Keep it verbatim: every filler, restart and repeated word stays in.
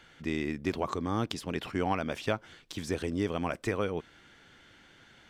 des, des droits communs, qui sont les truands, la mafia, qui faisaient régner vraiment la terreur.